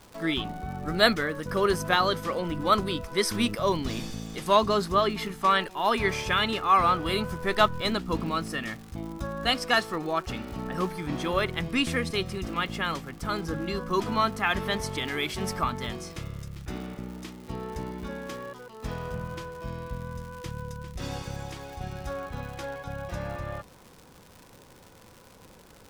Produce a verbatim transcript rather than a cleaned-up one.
Green. Remember, the code is valid for only one week, this week only. If all goes well, you should find all your shiny Aron waiting for pickup in the Pokemon Center. Thanks guys for watching. I hope you've enjoyed, and be sure to stay tuned to my channel for tons of new Pokemon Tower Defense Generations content.